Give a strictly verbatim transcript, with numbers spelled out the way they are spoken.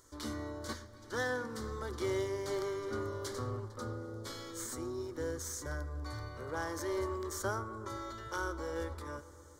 them again. See the sun rising some other cut.